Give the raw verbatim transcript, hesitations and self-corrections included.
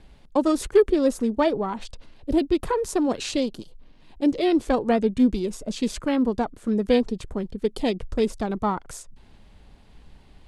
Although scrupulously whitewashed, it had become somewhat shaky, and Anne felt rather dubious as she scrambled up from the vantage point of a keg placed on a box.